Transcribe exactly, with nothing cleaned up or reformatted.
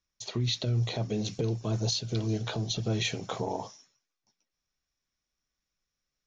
Three stone cabins built by the Civilian Conservation Corps.